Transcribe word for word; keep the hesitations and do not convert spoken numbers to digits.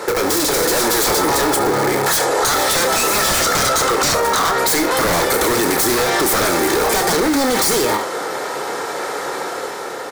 Pemerintah dan desa Vicente Públics. Sí, però al Catalunya Migdia t'ho faran millor. Catalunya Migdia.